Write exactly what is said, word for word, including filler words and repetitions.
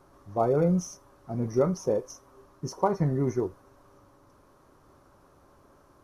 violins and a drum set is quite unusual.